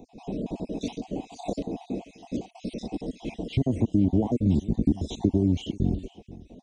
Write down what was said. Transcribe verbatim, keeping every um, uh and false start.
Carefully widen the inspiration.